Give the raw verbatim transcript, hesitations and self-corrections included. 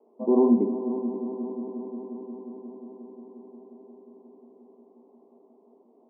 Burundi.